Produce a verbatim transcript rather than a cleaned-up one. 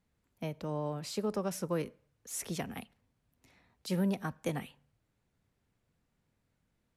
えっと、仕事がすごい好きじゃない。自分に合ってない。